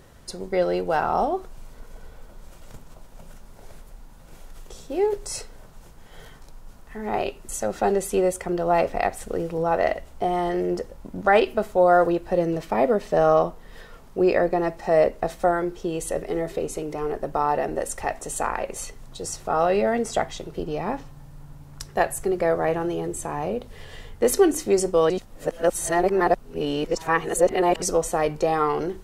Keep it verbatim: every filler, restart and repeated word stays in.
really well. Cute. All right, so fun to see this come to life. I absolutely love it. And right before we put in the fiber fill, we are going to put a firm piece of interfacing down at the bottom that's cut to size. Just follow your instruction P D F. That's going to go right on the inside. This one's fusible. And I use fusible side down